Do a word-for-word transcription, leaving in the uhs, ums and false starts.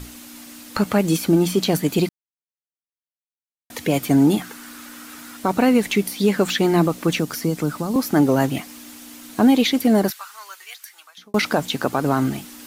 Попадись мне сейчас эти рек... Пятен нет. Поправив чуть съехавший на бок пучок светлых волос на голове, она решительно распахнула дверцы небольшого шкафчика под ванной.